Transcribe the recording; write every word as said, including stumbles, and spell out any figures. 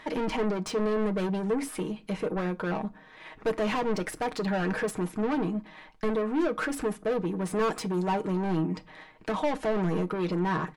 had intended to name the baby Lucy if it were a girl, but they hadn't expected her on Christmas morning, and a real Christmas baby was not to be lightly named. The whole family agreed in that.